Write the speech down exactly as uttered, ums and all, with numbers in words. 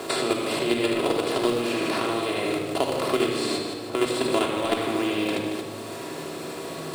So appeared on the television panel game Pop Quiz, hosted by Michael Reed.